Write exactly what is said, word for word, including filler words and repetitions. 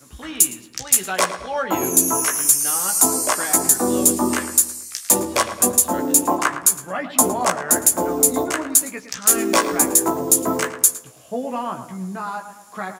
Please, please, I implore you, do not crack your glow stick until you've been instructed. Right you are, Eric. You know, even when you think it's time to crack your glow stick, hold on. Do not crack